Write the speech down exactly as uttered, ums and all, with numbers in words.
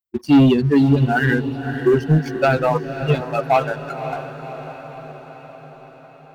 即沿着一个男人从学生时代到成年的发展史。